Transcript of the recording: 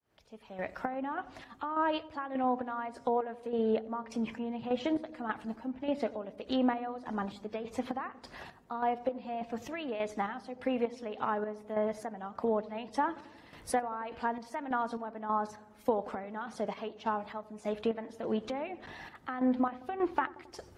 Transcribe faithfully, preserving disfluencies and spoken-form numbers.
Here at Krona. I plan and organise all of the marketing communications that come out from the company, so all of the emails, I manage the data for that. I've been here for three years now, so previously I was the seminar coordinator. So I plan seminars and webinars for Krona, so the H R and health and safety events that we do. And my fun fact